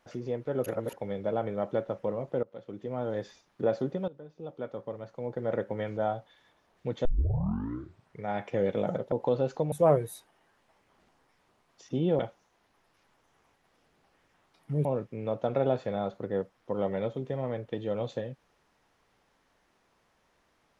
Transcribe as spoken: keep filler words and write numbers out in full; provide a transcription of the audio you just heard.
casi siempre lo que me recomienda la misma plataforma, pero pues última vez, las últimas veces la plataforma es como que me recomienda muchas, nada que ver, la verdad, o cosas como suaves. Sí, o no, no tan relacionadas, porque por lo menos últimamente yo no sé.